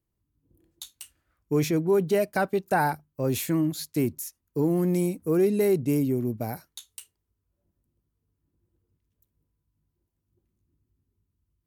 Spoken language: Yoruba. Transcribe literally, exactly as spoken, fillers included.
Òṣogbo jẹ́ kápítà Ọ̀ṣun State, òun ni orílẹ̀-èdè Yorùbá.